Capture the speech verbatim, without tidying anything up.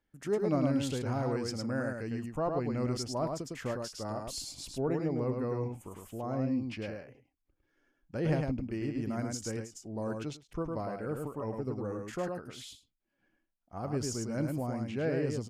Driven on interstate highways in America, you've probably noticed lots of truck stops sporting the logo for Flying J. They happen to be the United States' largest provider for over-the-road truckers. Obviously, then, Flying J is